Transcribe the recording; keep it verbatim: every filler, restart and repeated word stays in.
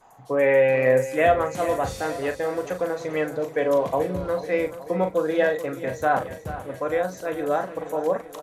Pues ya he avanzado bastante, ya tengo mucho conocimiento, pero aún no sé cómo podría empezar. ¿Me podrías ayudar, por favor?